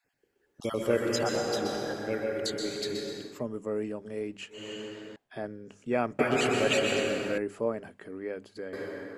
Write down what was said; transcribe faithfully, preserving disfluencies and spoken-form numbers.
They are very talented and very motivated from a very young age. And yeah, I'm pretty sure that she's doing very far in her career today.